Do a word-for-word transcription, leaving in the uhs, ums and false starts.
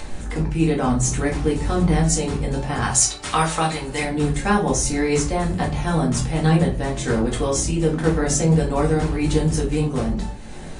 competed on Strictly Come Dancing in the past, are fronting their new travel series Dan and Helen's Pennine Adventure, which will see them traversing the northern regions of England.